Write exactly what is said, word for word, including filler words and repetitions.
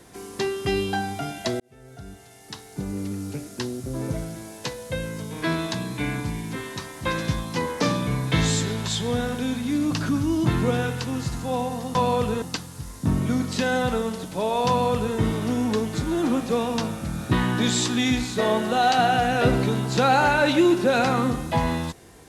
Since when did you cook breakfast for Pauline? Lieutenant Pauline, ruined Mirador. This lease on life can tie you down.